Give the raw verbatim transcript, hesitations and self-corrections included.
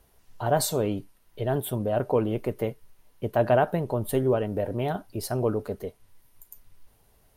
Arazoei erantzun beharko liekete eta Garapen Kontseiluaren bermea izango lukete.